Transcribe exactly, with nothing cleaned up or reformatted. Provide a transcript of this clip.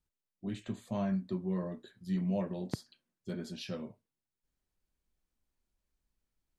wish to find the work The Immortals, that is a show.